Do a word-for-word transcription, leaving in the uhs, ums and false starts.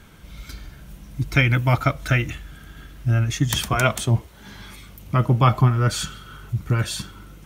You tighten it back up tight and then it should just fire up. So I go back onto this and press